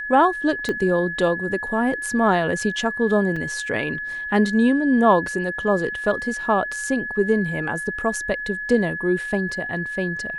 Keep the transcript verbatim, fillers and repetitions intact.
Ralph looked at the old dog with a quiet smile as he chuckled on in this strain, and Newman Noggs in the closet felt his heart sink within him as the prospect of dinner grew fainter and fainter.